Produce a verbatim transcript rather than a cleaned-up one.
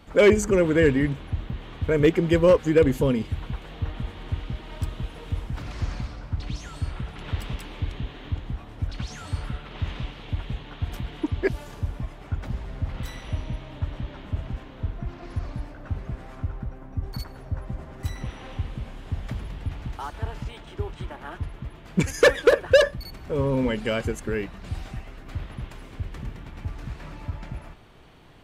No, he's just going over there, dude. Can I make him give up? Dude, that'd be funny. Oh my gosh, that's great.